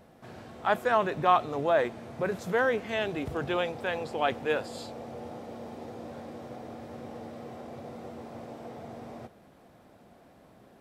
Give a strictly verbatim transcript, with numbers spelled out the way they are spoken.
I found it got in the way, but it's very handy for doing things like this.